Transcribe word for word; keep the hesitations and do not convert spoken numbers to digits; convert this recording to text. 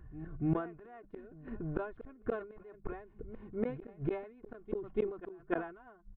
मंदिर च दर्शन करने दे परैंत में गहरी संतुष्टि महसूस करा ना।